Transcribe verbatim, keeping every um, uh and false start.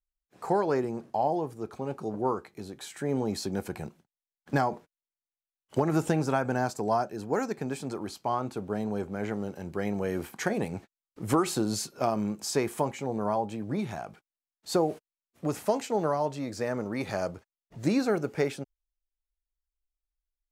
correlating all of the clinical work is extremely significant. Now, one of the things that I've been asked a lot is, what are the conditions that respond to brainwave measurement and brainwave training versus, um, say, functional neurology rehab? So with functional neurology exam and rehab, these are the patients